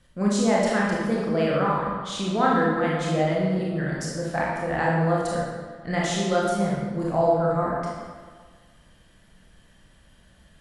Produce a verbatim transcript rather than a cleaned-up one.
When she had time to think later on, she wondered when she had any ignorance of the fact that Adam loved her, and that she loved him with all her heart.